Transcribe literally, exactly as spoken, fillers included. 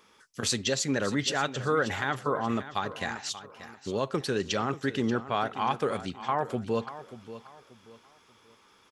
for suggesting that I reach out to her and have her on the podcast. Welcome to the John Freakin' Muir Pod, author of the powerful book,